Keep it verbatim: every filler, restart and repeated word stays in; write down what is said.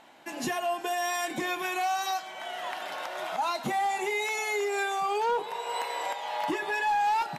Gentlemen, give it up. I can't hear you. Give it up.